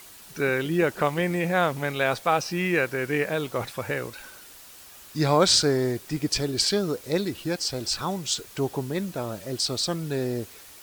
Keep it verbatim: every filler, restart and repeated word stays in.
lige at komme ind i her, men lad os bare sige, at det er alt godt for havet. I har også øh, digitaliseret alle Hirtshals Havns dokumenter, altså sådan, øh,